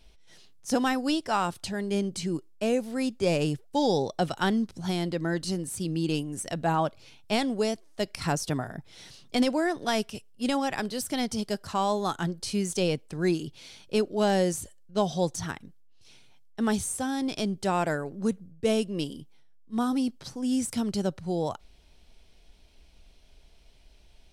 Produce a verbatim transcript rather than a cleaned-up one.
So my week off turned into every day full of unplanned emergency meetings about and with the customer. And they weren't like, you know what, I'm just going to take a call on Tuesday at three. It was the whole time. And my son and daughter would beg me, Mommy, please come to the pool.